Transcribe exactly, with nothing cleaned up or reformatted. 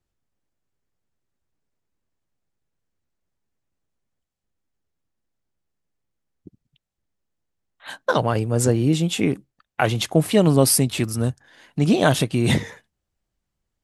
Não, aí, mas aí a gente, a gente confia nos nossos sentidos, né? Ninguém acha que